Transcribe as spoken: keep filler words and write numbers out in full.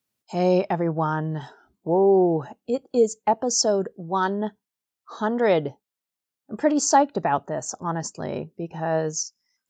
Hey everyone. Whoa, it is episode one hundred. I'm pretty psyched about this, honestly, because